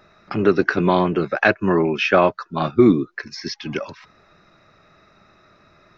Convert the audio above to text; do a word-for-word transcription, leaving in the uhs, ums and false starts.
under the command of Admiral Jacques Mahu, consisted of